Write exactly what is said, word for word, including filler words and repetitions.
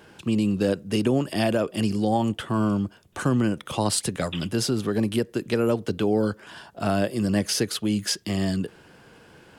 meaning that they don't add up any long-term permanent costs to government. This is, we're going to get the, get it out the door uh, in the next six weeks, and